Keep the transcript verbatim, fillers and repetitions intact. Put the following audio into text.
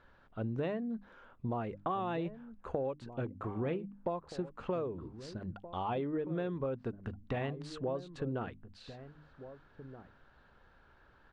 And then my eye caught a great box of clothes, and I remembered that the dance was tonight.